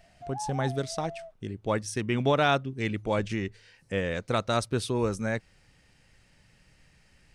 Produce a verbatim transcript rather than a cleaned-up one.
pode ser mais versátil, ele pode ser bem-humorado, ele pode é, tratar as pessoas, né,